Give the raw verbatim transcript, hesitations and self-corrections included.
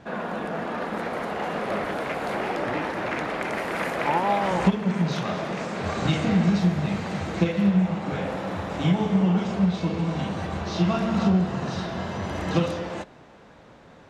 トルコ選手はにせんにじゅうにねん北京オリンピックへ妹のルイ選手と共に姉妹優勝を果たし、女子